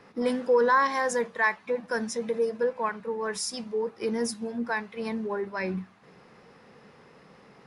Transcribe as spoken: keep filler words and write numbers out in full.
Linkola has attracted considerable controversy both in his home country and worldwide.